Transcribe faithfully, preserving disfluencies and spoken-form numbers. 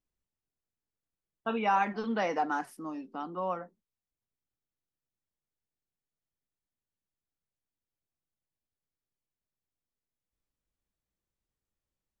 Tabii yardım da edemezsin o yüzden. Doğru.